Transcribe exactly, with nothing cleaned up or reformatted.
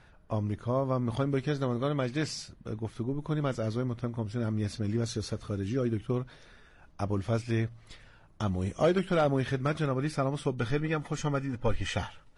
آمریکا و می‌خوایم با یکی از نمایندگان مجلس گفتگو بکنیم، از اعضای متهم کمیسیون امنیت ملی و سیاست خارجی، آقای دکتر ابوالفضل عمویی. آقای دکتر عمویی، خدمت جناب عالی سلام و صبح بخیر میگم، خوش آمدید پارک شهر.